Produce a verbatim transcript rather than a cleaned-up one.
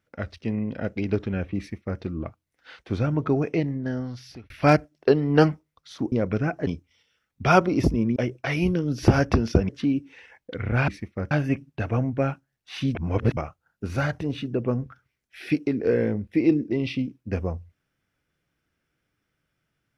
a cikin aqidatuna fi sifatillah. To za mu ga wa'annan sifat ɗin nan su ya ba za a yi babu isnini ai ainin zatin sa ne ce ra sifat azik daban ba shi ba zatin shi daban fi'il fi'il din shi daban